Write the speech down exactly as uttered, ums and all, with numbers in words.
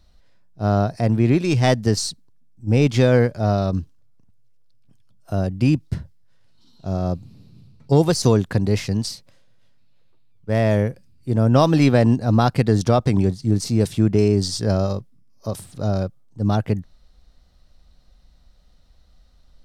Uh, and we really had this major, um, uh, deep, uh, oversold conditions where, you know, normally when a market is dropping, you'll, you'll see a few days uh, of uh, the market